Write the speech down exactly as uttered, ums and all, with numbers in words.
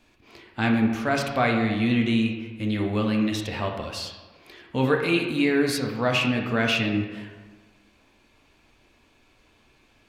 I'm impressed by your unity and your willingness to help us. Over eight years of Russian aggression,